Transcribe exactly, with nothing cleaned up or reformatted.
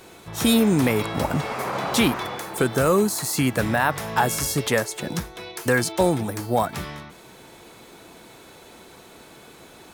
He made one. Jeep, for those who see the map as a suggestion. There's only one.